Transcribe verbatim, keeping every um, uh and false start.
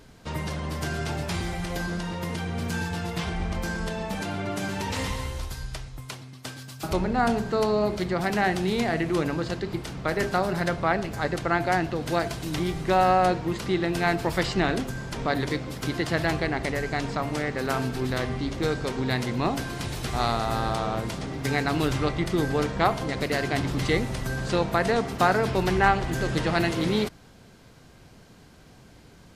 Pemenang untuk kejohanan ni ada dua. Nombor satu, pada tahun hadapan ada perangkaan untuk buat Liga Gusti Lengan Profesional. Kita cadangkan akan diadakan somewhere dalam bulan tiga ke bulan lima uh, dengan nama Zloty Tour World Cup yang akan diadakan di Kuching. So pada para pemenang untuk kejohanan ini